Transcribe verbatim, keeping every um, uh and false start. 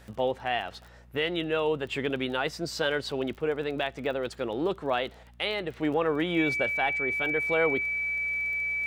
both halves. Then you know that you're going to be nice and centered, so when you put everything back together, it's going to look right. And if we want to reuse that factory fender flare, we